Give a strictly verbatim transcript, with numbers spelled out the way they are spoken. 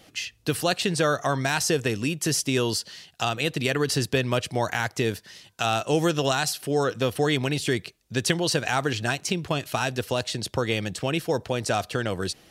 Deflections are are massive. They lead to steals. Um, Anthony Edwards has been much more active. Uh, over the last four, the four-game winning streak, the Timberwolves have averaged nineteen point five deflections per game and twenty-four points off turnovers.